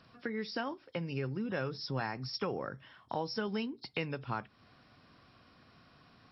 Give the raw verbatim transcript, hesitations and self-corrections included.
for yourself in the Alludo Swag store, also linked in the podcast.